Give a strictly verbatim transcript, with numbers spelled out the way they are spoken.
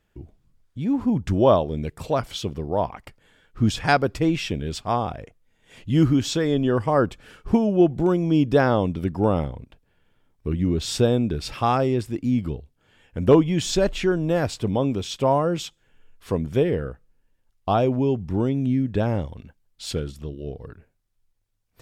You who dwell in the clefts of the rock, whose habitation is high, you who say in your heart, who will bring me down to the ground? Though you ascend as high as the eagle, and though you set your nest among the stars, from there I will bring you down, says the Lord.